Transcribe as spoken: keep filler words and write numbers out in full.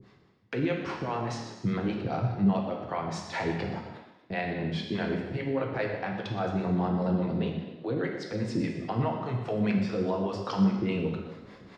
be a price maker, not a price taker. And, you know, if people want to pay for advertising on My Millennial Money, we're expensive. I'm not conforming to the lowest common thing. Look,